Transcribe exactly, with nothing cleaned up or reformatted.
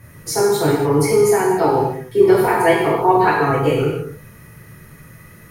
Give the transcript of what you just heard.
深水埗青山道見到發仔哥哥拍內景